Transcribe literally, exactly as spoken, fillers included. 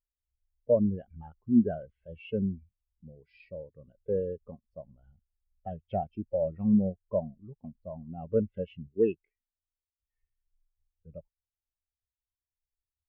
con luyện mà cũng giờ phải sinh một số rồi này để cộng đồng là tại trả chỉ bỏ trong một cộng lúc cộng đồng Melbourne Fashion Week được